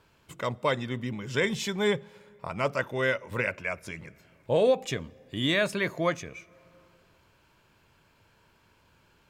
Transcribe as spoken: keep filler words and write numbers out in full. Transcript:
В компании любимой женщины она такое вряд ли оценит. В общем, если хочешь